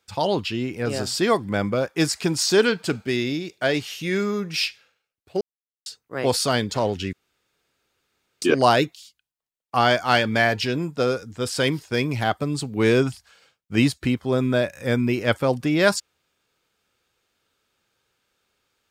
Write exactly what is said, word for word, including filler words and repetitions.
Scientology as yeah. a Sea Org member is considered to be a huge plus right. for Scientology. Yeah. Like, I, I imagine the the same thing happens with these people in the in the F L D S.